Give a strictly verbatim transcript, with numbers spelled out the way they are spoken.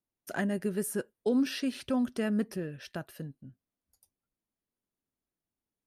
eine gewisse Umschichtung der Mittel stattfinden.